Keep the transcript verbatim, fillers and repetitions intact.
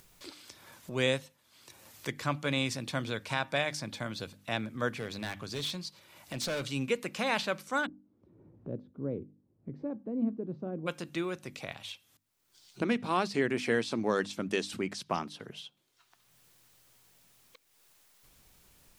with the companies in terms of their CapEx, in terms of mergers and acquisitions. And so if you can get the cash up front, that's great. Except then you have to decide what to do with the cash. Let me pause here to share some words from this week's sponsors.